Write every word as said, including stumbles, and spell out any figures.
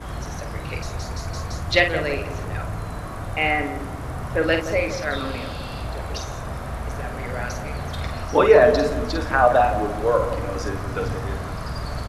It's a separate case. Generally, it's a no. And so let's say ceremonial divorce. Is that what you're asking? Well, yeah, just just how that would work. You know, is it does it